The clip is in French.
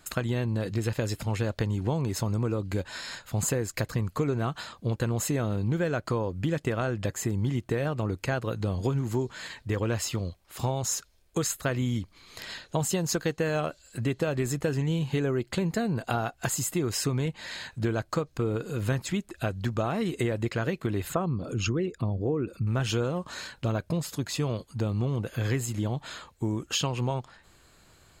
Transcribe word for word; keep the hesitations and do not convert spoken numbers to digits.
Australienne des Affaires étrangères Penny Wong et son homologue française Catherine Colonna ont annoncé un nouvel accord bilatéral d'accès militaire dans le cadre d'un renouveau des relations France-Australie. L'ancienne secrétaire d'État des États-Unis, Hillary Clinton, a assisté au sommet de la COP vingt-huit à Dubaï et a déclaré que les femmes jouaient un rôle majeur dans la construction d'un monde résilient au changement